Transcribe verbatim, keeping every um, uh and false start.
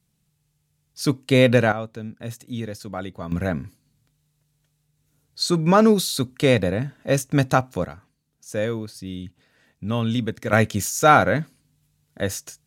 Succedere autem est ire sub aliquam rem. Sub manus succedere est metaphora. Seu si non libet Graecis sare, est